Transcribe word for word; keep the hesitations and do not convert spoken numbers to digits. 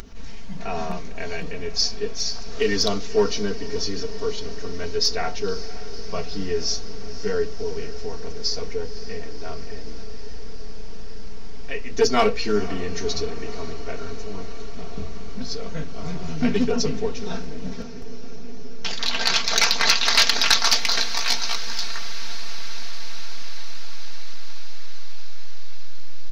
Um, and and it's it's it is unfortunate because he's a person of tremendous stature, but he is very poorly informed on this subject, and um, and it does not appear to be interested in becoming better informed. Uh, so uh, I think that's unfortunate.